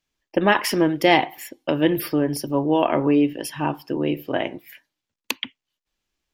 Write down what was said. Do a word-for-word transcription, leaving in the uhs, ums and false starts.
The maximum depth of influence of a water wave is half the wavelength.